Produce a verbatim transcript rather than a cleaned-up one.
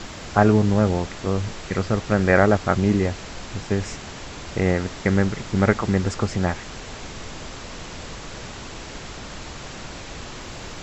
algo nuevo, quiero, quiero sorprender a la familia. Entonces, eh, ¿qué me, qué me recomiendas cocinar?